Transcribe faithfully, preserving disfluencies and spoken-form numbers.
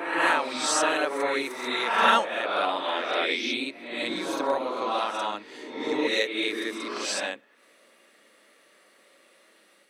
Now, when you sign up for a free account at bet online dot a g and use the promo code LOCKEDON, you'll get a fifty percent